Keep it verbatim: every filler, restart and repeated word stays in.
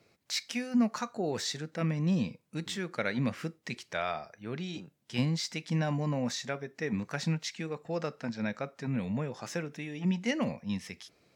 地球の過去を知るために宇宙から今降ってきたより原始的なものを調べて昔の地球がこうだったんじゃないかっていうのに思いを馳せるという意味での隕石